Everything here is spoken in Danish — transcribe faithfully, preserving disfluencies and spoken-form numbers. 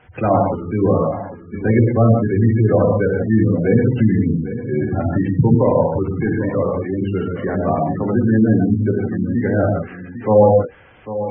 Klart beskriver begge frem til det hele også, at der bliver nogle vandforsyning, har de pumper og potentielt også eventuelt fjernvarme. Vi kommer lidt længere ind i det, der her, for